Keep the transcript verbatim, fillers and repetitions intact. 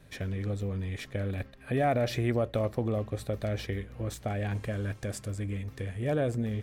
igazolni is kellett. A járási hivatal foglalkoztatási osztályán kellett ezt az igényt jelezni,